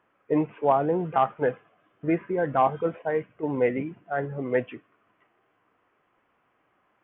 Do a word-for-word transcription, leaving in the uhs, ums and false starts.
In Swallowing Darkness, we see a darker side to Mary and her magic.